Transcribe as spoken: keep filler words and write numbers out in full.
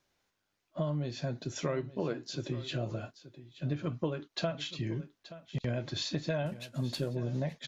Armies had to throw bullets at each other, and if a bullet touched you, you had to sit out until the next